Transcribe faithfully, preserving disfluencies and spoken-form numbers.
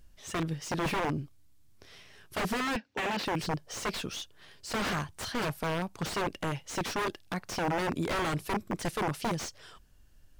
selve situationen. For ifølge undersøgelsen Sexus, så har treogfyrre procent af seksuelt aktive mænd i alderen femten til femogfirs